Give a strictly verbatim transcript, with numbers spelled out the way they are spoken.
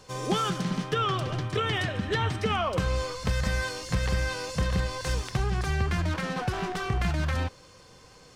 One, two, three, let's go!